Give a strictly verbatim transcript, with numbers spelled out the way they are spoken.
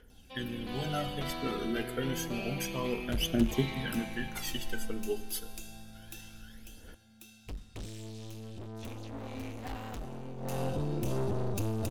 In Ruhrnachrichten der Kölnischen Rundschau erscheint täglich eine Bildgeschichte von Wurzel.